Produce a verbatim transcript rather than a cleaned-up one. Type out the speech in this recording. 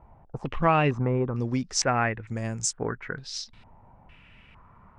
a surprise made on the weak side of man's fortress.